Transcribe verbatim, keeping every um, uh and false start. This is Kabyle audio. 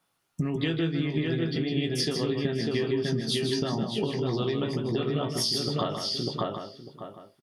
Nugad ad yili d akken i yettiḍri taneggart n tsuta ur neẓri ma tedder neɣ tesselqaf.